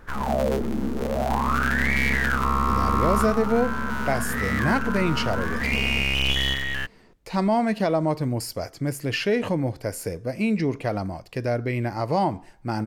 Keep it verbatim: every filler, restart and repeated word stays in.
دریا زده و قصد نقد این شرایط. تمام کلمات مثبت مثل شیخ و محتسب و این جور کلمات که در بین عوام معنی